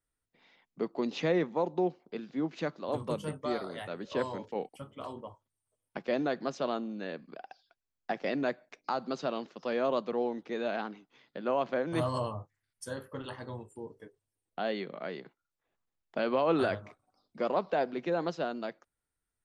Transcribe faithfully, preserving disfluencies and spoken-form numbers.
بتكون شايف برضه الفيو بشكل انت بتكون افضل شايف بكتير بقى وانت يعني بتشايف من اه فوق. بشكل اوضح. كأنك مثلا كأنك قاعد مثلا في طيارة درون كده يعني، اللي هو فاهمني. اه، شايف كل حاجة من فوق كده. ايوه ايوه. طيب هقول ايوه. لك، جربت قبل كده مثلا انك